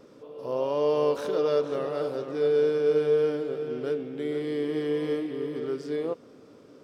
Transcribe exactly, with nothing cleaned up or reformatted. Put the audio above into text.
آخر العهد مني لزيارة